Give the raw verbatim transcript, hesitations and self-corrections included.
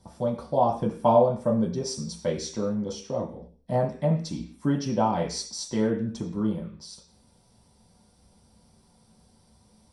A flint cloth had fallen from the Dissen's face during the struggle, and empty, frigid eyes stared into Brienne's.